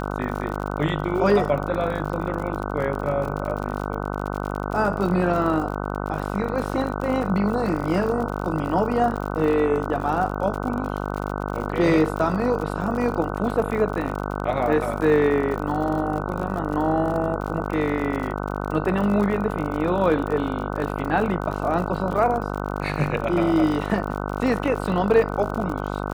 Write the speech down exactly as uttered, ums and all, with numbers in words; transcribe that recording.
Sí, sí. Oye, ¿tú, Oye, aparte de la de Thunderbolts, qué otra has visto? Ah, pues mira, así reciente vi una de miedo con mi novia, eh, llamada Oculus, okay. que está medio, estaba medio confusa, fíjate. Ajá, este, ajá. no, ¿cómo se llama? No, como que no tenía muy bien definido el, el, el final y pasaban cosas raras. Y sí, es que su nombre Oculus